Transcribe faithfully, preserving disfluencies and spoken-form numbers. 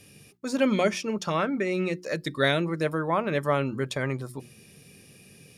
Was it an emotional time being at, at the ground with everyone and everyone returning to the football?